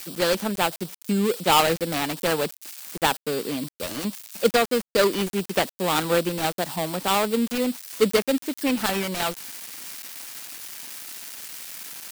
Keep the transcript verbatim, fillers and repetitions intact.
really comes out to two dollars a manicure, which is absolutely insane. It's also so easy to get salon-worthy nails at home with Olive and June. The difference between how your nails